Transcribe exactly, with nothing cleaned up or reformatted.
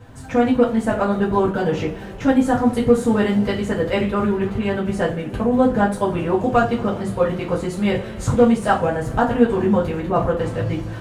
ჩვენი ქვეყნის საკანონმდებლო ორგანოში ჩვენი სახელმწიფოს სუვერენიტეტისა და ტერიტორიული მთლიანობისადმი მტრულად განწყობილი ოკუპანტი ქვეყნის პოლიტიკოსის მიერ სხდომის წაყვანას პატრიოტული მოტივით ვაპროტესტებდით.